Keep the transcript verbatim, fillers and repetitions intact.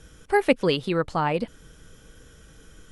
Perfectly, he replied.